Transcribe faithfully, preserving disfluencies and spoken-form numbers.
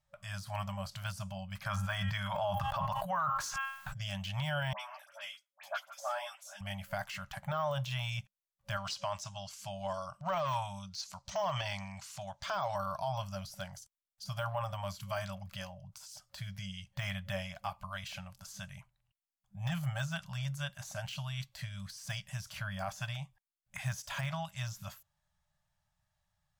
is one of the most visible because they do all the public works, the engineering, they conduct the science and manufacture technology. They're responsible for roads, for plumbing, for power, all of those things. So they're one of the most vital guilds to the day-to-day operation of the city. Niv-Mizzet leads it essentially to sate his curiosity. His title is the